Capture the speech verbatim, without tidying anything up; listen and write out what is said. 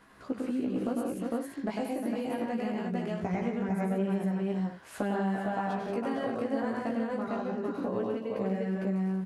تدخل في الفصل بحس ان هي قاعده جنبي بتتعامل مع زمايلها زمايلها فعشان كده كده انا اتكلم مع حضرتك بقول لك